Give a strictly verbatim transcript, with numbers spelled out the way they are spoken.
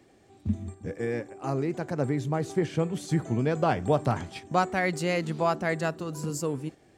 É, a lei está cada vez mais fechando o círculo, né, Dai? Boa tarde. Boa tarde, Ed. Boa tarde a todos os ouvintes.